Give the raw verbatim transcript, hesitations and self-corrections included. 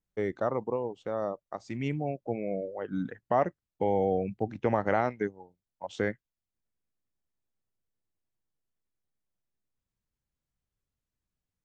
eh, carros, bro, o sea, así mismo como el Spark o un poquito más grande o no sé.